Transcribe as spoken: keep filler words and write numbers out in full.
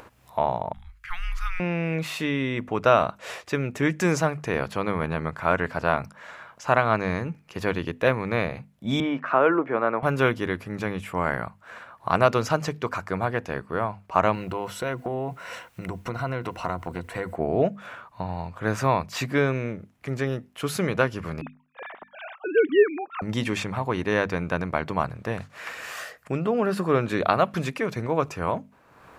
어, 평상시보다 좀 들뜬 상태예요. 저는 왜냐면 가을을 가장 사랑하는 계절이기 때문에 이 가을로 변하는 환절기를 굉장히 좋아해요. 안 하던 산책도 가끔 하게 되고요. 바람도 쐬고 높은 하늘도 바라보게 되고 어, 그래서 지금 굉장히 좋습니다, 기분이. 감기 조심하고 이래야 된다는 말도 많은데 운동을 해서 그런지 안 아픈 지 꽤 된 것 같아요.